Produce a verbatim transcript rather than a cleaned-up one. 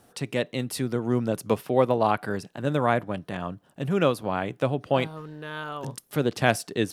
to get into the room that's before the lockers, and then the ride went down. And who knows why? The whole point oh, no. for the test is